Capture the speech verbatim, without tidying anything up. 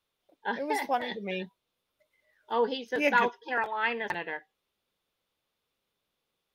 It was funny to me. Oh, he's a yeah, South Carolina senator.